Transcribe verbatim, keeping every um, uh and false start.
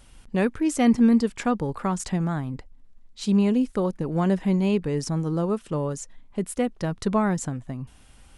No presentiment of trouble crossed her mind. She merely thought that one of her neighbors on the lower floors had stepped up to borrow something.